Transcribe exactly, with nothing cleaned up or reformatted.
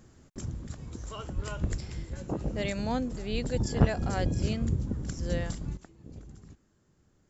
ремонт двигателя один з